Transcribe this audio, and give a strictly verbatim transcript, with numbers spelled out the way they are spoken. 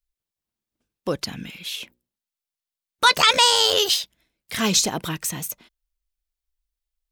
Buttermilch. Buttermilch! Kreischte Abraxas.